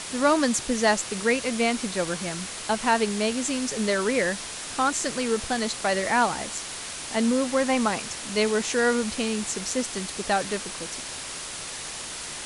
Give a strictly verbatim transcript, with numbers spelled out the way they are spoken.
The Romans possessed the great advantage over him of having magazines in their rear, constantly replenished by their allies, and move where they might, they were sure of obtaining subsistence without difficulty.